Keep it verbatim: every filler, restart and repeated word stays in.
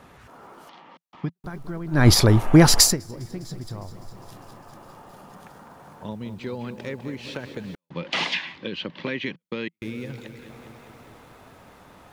With the bag growing nicely, we ask Sid what he thinks of it all. I'm enjoying every second of it. It's a pleasure to be here.